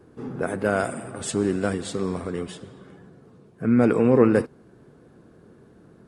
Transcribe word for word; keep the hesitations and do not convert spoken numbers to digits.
بعد رسول الله صلى الله عليه وسلم. أما الأمور التي